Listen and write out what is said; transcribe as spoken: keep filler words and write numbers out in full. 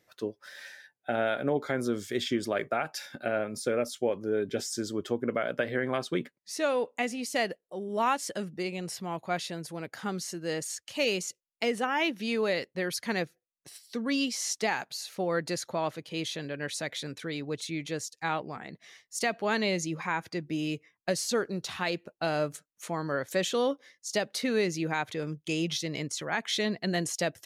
capital, uh, and all kinds of issues like that. Um, so that's what the justices were talking about at their hearing last week. So, as you said, lots of big and small questions when it comes to this case. As I view it, there's kind of three steps for disqualification under Section three, which you just outlined. Step one is you have to be a certain type of former official. Step two is you have to have engaged in insurrection. And then step